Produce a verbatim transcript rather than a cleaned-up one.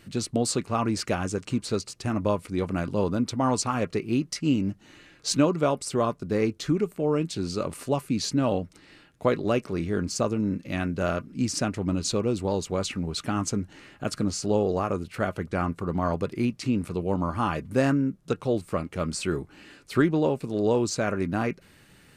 just mostly cloudy skies. That keeps us to ten above for the overnight low. Then tomorrow's high up to eighteen. Snow develops throughout the day, two to four inches of fluffy snow, quite likely here in southern and uh, east central Minnesota, as well as western Wisconsin. That's going to slow a lot of the traffic down for tomorrow, but eighteen for the warmer high. Then the cold front comes through. Three below for the low Saturday night.